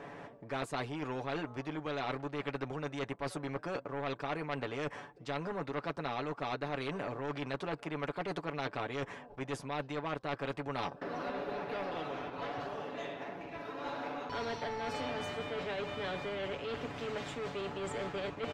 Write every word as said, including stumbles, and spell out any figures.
ගාසාහි රෝහල් විදුලි බල අර්බුදයකටද මුහුණ දී ඇති පසුබිමක රෝහල් කාර්ය මණ්ඩලය ජංගම දුරකථන ආලෝක ආධාරයෙන් රෝගීන් ඇතුළත් කිරීමට කටයුතු කරන ආකාරය විදේශ මාධ්‍ය වාර්තා කර තිබුණා. Ahmed Al Nasser Hospital right now there are eight premature babies and the